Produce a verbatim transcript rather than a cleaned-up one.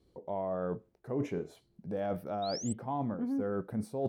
are coaches. They have uh, e-commerce. Mm-hmm. They're consultants.